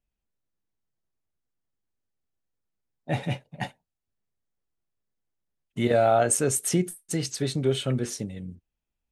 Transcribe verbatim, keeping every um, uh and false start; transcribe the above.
Ja, es, es zieht sich zwischendurch schon ein bisschen hin.